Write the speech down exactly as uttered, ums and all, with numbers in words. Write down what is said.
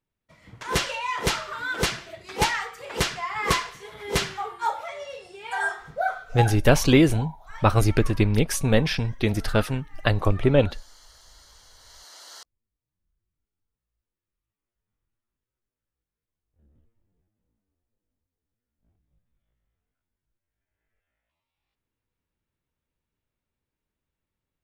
Wenn Sie das lesen, machen Sie bitte dem nächsten Menschen, den Sie treffen, ein Kompliment.